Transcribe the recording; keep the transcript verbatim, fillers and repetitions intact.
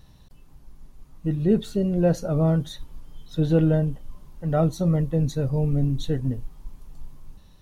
He lives in Les Avants, Switzerland and also maintains a home in Sydney.